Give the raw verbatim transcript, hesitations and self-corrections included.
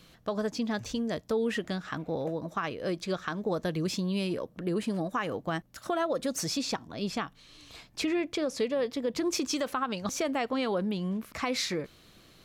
包括他经常听的都是跟韩国文化有呃这个韩国的流行音乐有流行文化有关。后来我就仔细想了一下，其实这个随着这个蒸汽机的发明，现代工业文明开始，